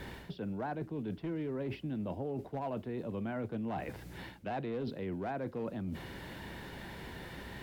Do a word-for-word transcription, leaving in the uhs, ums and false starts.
and radical deterioration in the whole quality of American life. That is a radical em-